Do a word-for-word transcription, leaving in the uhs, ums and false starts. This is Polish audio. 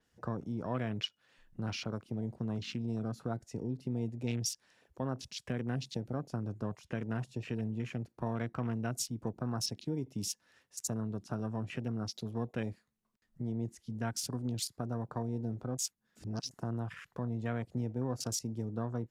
i Orange. Na szerokim rynku najsilniej rosły akcje Ultimate Games ponad czternaście procent do czternaście siedemdziesiąt po rekomendacji Ipopema Securities z ceną docelową siedemnaście złotych. Niemiecki DAX również spadał około jeden procent. W Stanach w poniedziałek nie było sesji giełdowej.